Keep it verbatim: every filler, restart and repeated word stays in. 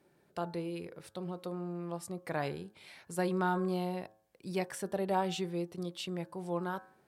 tady v tomhletom vlastně kraji. Zajímá mě, jak se tady dá živit něčím jako volná